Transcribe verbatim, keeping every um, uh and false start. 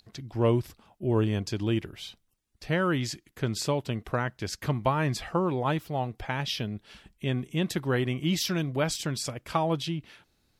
growth-oriented leaders. Terry's consulting practice combines her lifelong passion in integrating Eastern and Western psychology